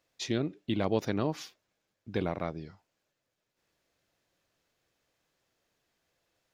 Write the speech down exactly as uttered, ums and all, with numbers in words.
Y la voz en off de la radio.